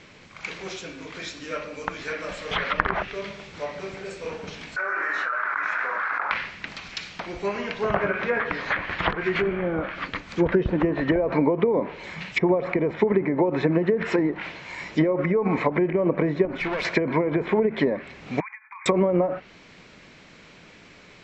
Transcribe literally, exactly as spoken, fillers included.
В две тысячи девятом году зерна сорок один тонн, картофеля сорок восемь. Выполнение плана мероприятий, проведенного в две тысячи девятом году в Чувашской Республике года земледельца и объемов, определенный президент Чувашской Республики, будет на